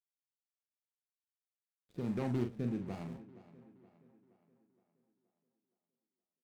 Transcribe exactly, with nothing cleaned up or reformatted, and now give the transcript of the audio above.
saying don't be offended by me.